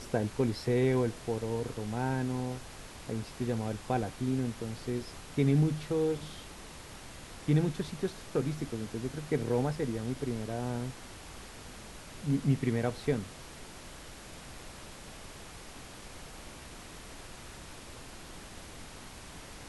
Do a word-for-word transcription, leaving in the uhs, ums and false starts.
está el Coliseo, el Foro Romano, hay un sitio llamado el Palatino, entonces tiene muchos, tiene muchos sitios turísticos, entonces yo creo que Roma sería mi primera, mi, mi primera opción.